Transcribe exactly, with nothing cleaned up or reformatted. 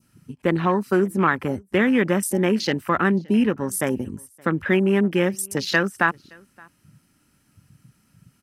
Then Whole Foods Market. They're your destination for unbeatable savings, from premium gifts to showstoppers.